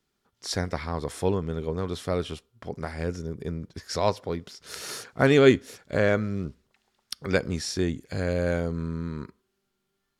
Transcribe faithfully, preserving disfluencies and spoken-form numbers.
centre halves are full of a minute ago. Now this fella's just putting their heads in, in exhaust pipes. Anyway, um, let me see. Um,